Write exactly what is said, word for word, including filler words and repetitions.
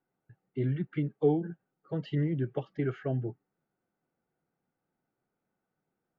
et Lupin Hall continue de porter le flambeau.